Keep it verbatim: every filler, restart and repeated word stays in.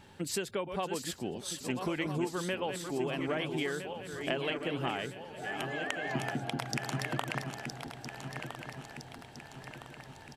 Francisco Public Schools, including Hoover Middle School and right here at Lincoln High.